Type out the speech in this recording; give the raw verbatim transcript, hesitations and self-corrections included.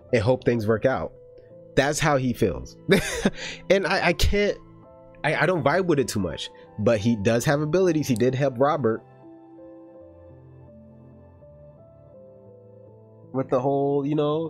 and hope things work out. That's how he feels. And I, I can't, I, I don't vibe with it too much, but he does have abilities. He did help Robert with the whole, you know,